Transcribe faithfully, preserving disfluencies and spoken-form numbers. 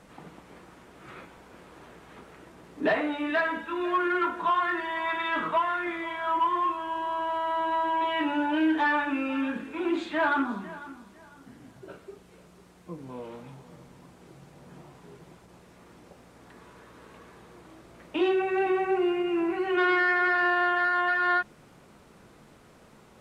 ليلة القدر خير من ألف شهر. الله. إن